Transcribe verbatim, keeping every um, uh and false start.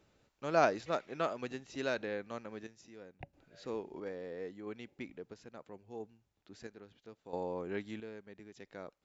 no lah it's not not emergency lah the non-emergency one. So where you only pick the person up from home to send to the hospital for regular medical check-up.